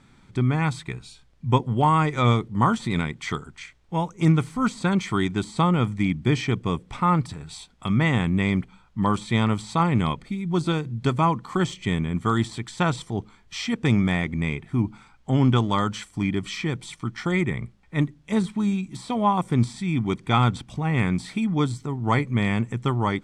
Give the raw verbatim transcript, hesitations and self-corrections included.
Damascus. But why a Marcionite church? Well, in the first century, the son of the bishop of Pontus, a man named Marcion of Sinope, he was a devout Christian and very successful shipping magnate who owned a large fleet of ships for trading. And as we so often see with God's plans, he was the right man at the right